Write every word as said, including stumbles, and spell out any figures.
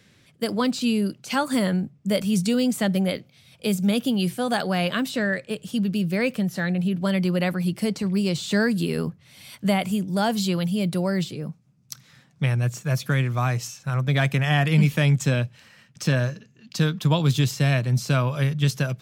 that once you tell him that he's doing something that is making you feel that way, I'm sure it, he would be very concerned, and he'd want to do whatever he could to reassure you that he loves you and he adores you. Man, that's that's great advice. I don't think I can add anything to to to to what was just said. And so uh, just to